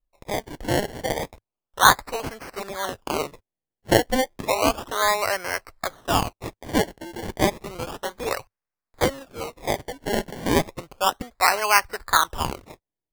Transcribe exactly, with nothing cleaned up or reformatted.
Lactation stimulant is cholesterol and assault. That's the list of you. Important bioactive compounds.